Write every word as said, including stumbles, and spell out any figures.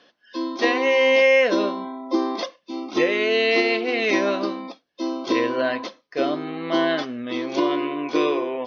Dale, Dale, daylight come and me one go.